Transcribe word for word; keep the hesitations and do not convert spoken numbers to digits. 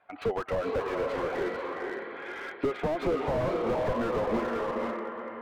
and so we're trying to get it. The response so far from your government